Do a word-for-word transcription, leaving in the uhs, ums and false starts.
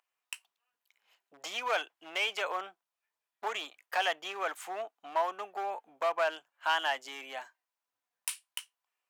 Diwal Niger on ɓuri kala diwal fuu mawnugo babal haa Najeriya.